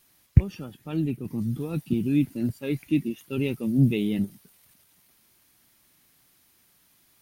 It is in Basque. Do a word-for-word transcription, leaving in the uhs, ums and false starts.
Oso aspaldiko kontuak iruditzen zaizkit historia komun gehienak.